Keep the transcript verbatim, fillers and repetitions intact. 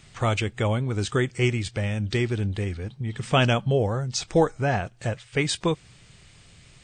project going with his great eighties band, David and David. You can find out more and support that at Facebook.